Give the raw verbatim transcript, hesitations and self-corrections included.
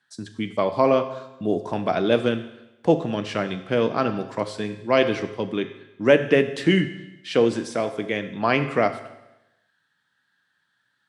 Assassin's Creed Valhalla, Mortal Kombat eleven, Pokemon Shining Pearl, Animal Crossing, Riders Republic, Red Dead two shows itself again, Minecraft.